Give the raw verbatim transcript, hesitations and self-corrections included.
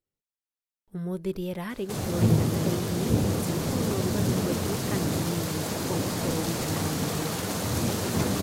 Ũmũthĩ rĩera rĩgũkorwo rĩna ũrugarĩ mũingĩ kana mũnini gũkũ bũrũri wa Nigeria.